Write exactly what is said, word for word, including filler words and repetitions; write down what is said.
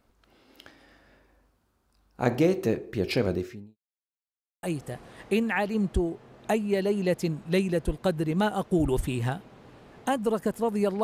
A Goethe piaceva definire إن علمت أي ليلة ليلة القدر ما أقول فيها أدركت رضي الله